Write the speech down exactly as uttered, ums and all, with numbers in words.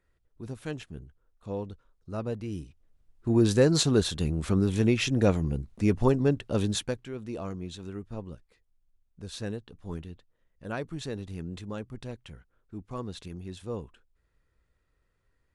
with a Frenchman called Labadie, who was then soliciting from the Venetian government the appointment of Inspector of the Armies of the Republic. The Senate appointed, and I presented him to my protector, who promised him his vote.